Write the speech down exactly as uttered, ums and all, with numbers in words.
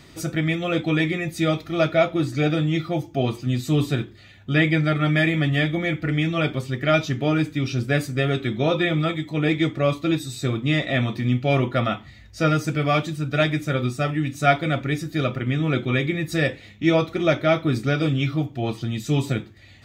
Sa preminule koleginici je otkrila kako je izgledao njihov poslednji susret. Legendarna Merima Njegomir preminula je posle kraće bolesti u šezdeset devetoj godini, a mnogi kolege oprostili su se od nje emotivnim porukama. Sada se pevačica Dragica Radosavljević-Sakana prisetila preminule koleginice i otkrila kako je izgledao njihov poslednji susret.